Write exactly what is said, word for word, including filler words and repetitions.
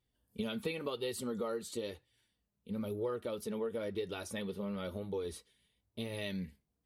You know, I'm thinking about this in regards to, you know, my workouts and a workout I did last night with one of my homeboys. And